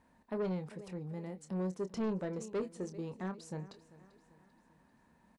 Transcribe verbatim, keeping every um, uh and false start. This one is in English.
I went in for three minutes and was detained by Miss Bates as being absent.